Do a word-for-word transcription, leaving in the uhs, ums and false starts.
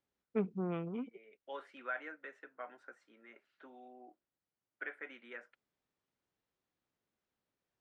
Ujú. Eh, o si varias veces vamos a cine, ¿tú preferirías